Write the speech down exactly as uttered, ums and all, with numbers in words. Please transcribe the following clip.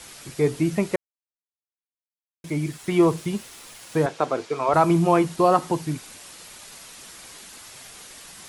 que dicen que hay que ir sí o sí sea esta versión. Ahora mismo hay todas las posibilidades